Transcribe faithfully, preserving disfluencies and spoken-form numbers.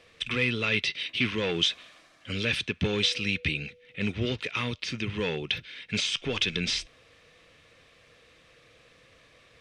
grey light he rose and left the boy sleeping and walked out to the road and squatted and st-